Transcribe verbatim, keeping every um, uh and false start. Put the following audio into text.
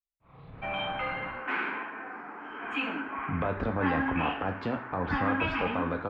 Va treballar com a patge al Senat Estatal de